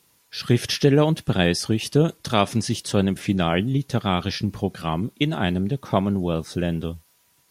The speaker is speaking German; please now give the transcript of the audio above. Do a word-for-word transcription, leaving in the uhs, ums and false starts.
Schriftsteller und Preisrichter trafen sich zu einem finalen literarischen Programm in einem der Commonwealth-Länder.